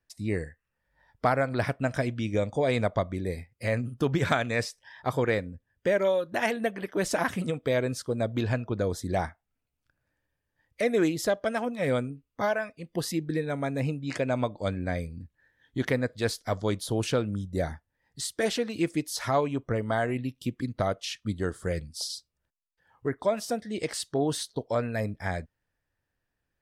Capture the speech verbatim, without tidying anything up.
year. Parang lahat ng kaibigan ko ay napabili. And to be honest, ako rin. Pero dahil nag-request sa akin yung parents ko na bilhan ko daw sila. Anyway, sa panahon ngayon, parang imposible naman na hindi ka na mag-online. You cannot just avoid social media, especially if it's how you primarily keep in touch with your friends. We're constantly exposed to online ads.